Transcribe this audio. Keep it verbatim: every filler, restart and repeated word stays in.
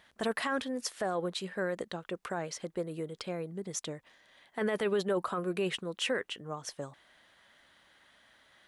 that her countenance fell when she heard that Doctor Price had been a Unitarian minister, and that there was no Congregational church in Rossville.